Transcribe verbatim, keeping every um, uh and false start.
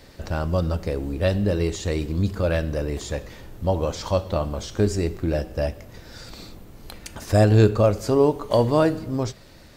Tehát vannak-e új rendeléseik, mik a rendelések, magas, hatalmas középületek, felhőkarcolók, avagy most